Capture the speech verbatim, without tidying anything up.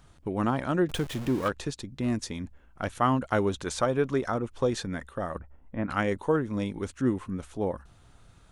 but when I undertook to do artistic dancing, I found I was decidedly out of place in that crowd, and I accordingly withdrew from the floor.